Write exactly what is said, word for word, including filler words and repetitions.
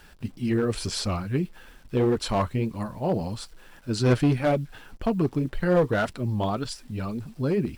the ear of society, they were talking, or almost, as if he had publicly paragraphed a modest young lady.